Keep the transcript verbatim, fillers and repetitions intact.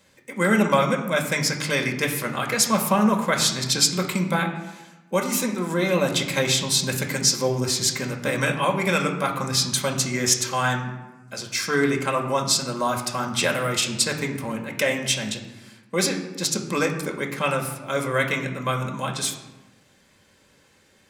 We're in a moment where things are clearly different. I guess my final question is just looking back, what do you think the real educational significance of all this is going to be? I mean, are we going to look back on this in twenty years' time as a truly kind of once-in-a-lifetime generation tipping point, a game changer? Or is it just a blip that we're kind of over-egging at the moment that might just